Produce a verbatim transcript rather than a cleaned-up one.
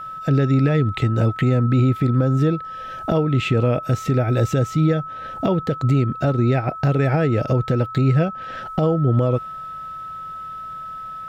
الذي لا يمكن القيام به في المنزل أو لشراء السلع الأساسية أو تقديم الرعاية أو تلقيها أو ممارسة